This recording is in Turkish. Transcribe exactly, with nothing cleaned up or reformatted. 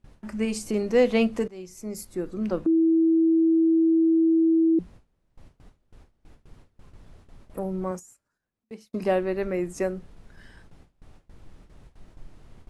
değiştiğinde renk de değişsin istiyordum da. Olmaz. beş milyar veremeyiz canım.